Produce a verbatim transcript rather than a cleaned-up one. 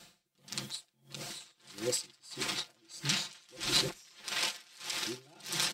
Das interessiert mich alles nicht. Ich wollte jetzt die Laden